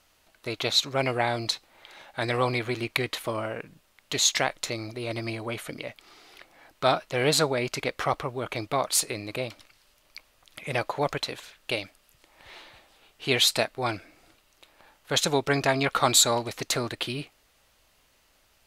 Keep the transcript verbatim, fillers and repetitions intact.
They just run around and they're only really good for distracting the enemy away from you. But there is a way to get proper working bots in the game, in a cooperative game. Here's step one. First of all, bring down your console with the tilde key.